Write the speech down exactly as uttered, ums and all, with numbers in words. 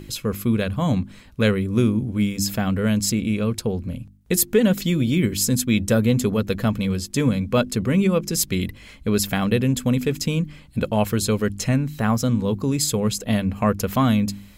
for food at home, Larry Liu, Wee's founder and C E O, told me. It's been a few years since we dug into what the company was doing, but to bring you up to speed, it was founded in twenty fifteen and offers over ten thousand locally sourced and hard-to-find